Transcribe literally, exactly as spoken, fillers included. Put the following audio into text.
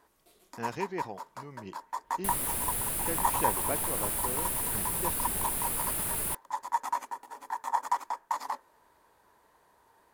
Un révérend nommé Élie qualifia le bateau à vapeur de libertinage.